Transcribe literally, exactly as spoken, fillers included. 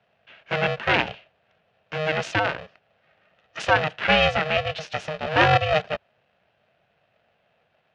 He would pray. And give a song. A song of praise, or maybe just a simple melody like the